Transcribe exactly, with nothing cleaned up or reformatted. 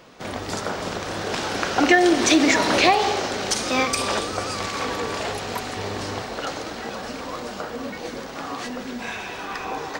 I'm going to the T V shop, okay? Yeah, okay.